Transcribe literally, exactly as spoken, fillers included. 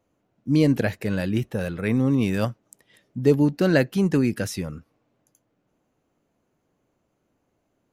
mientras que en la lista del Reino Unido debutó en la quinta ubicación.